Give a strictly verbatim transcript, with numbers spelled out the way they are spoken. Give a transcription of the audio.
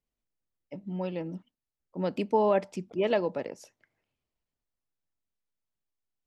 Es muy lindo. Como tipo archipiélago parece.